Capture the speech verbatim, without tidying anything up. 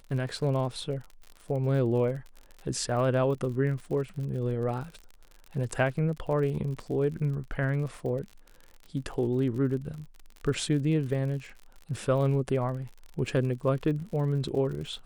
an excellent officer, formerly a lawyer, had sallied out with the reinforcement newly arrived, and attacking the party employed in repairing the fort, he totally routed them, pursued the advantage, and fell in with the army, which had neglected Ormond's orders